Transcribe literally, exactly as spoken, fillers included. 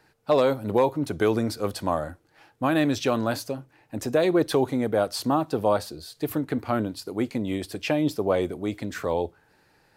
Hello and welcome to Buildings of Tomorrow. My name is John Lester and today we're talking about smart devices, different components that we can use to change the way that we control